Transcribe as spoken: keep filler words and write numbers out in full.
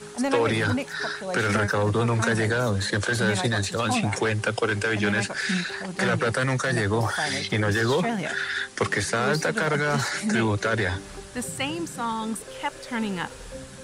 historia, pero el recaudo nunca ha llegado, siempre se ha financiado en cincuenta, cuarenta billones, que la plata nunca llegó, y no llegó porque está alta carga tributaria. The same songs kept turning up.